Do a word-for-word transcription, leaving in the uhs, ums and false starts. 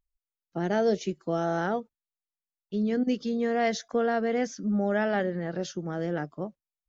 Paradoxikoa da hau, inondik inora eskola berez moralaren erresuma delako.